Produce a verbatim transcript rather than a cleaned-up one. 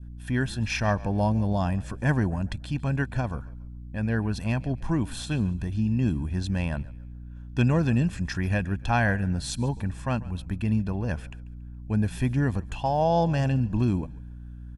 fierce and sharp along the line for everyone to keep under cover, and there was ample proof soon that he knew his man. The Northern infantry had retired, and the smoke in front was beginning to lift, when the figure of a tall man in blue